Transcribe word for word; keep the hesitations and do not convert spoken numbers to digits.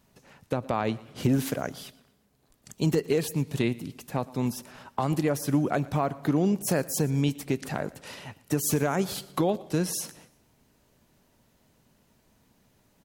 dabei hilfreich. In der ersten Predigt hat uns Andreas Ruh ein paar Grundsätze mitgeteilt. Das Reich Gottes